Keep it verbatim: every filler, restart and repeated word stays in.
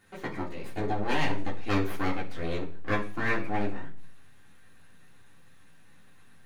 difficulties in the way of the Pink Floyd dream and Fire Driver.